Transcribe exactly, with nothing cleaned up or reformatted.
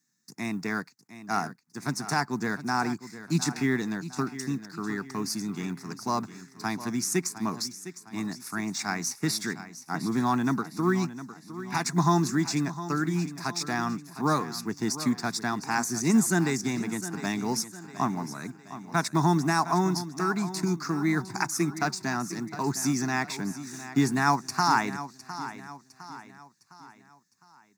and Derek, uh, defensive tackle Derek Nottie, each appeared in their thirteenth career postseason game for the club, tying for the sixth most in franchise history. All right, moving on to number three, Patrick Mahomes reaching thirty touchdown throws with his two touchdown passes in Sunday's game against the Bengals on one leg. Patrick Mahomes now owns thirty-two career passing touchdowns in postseason action. He is now tied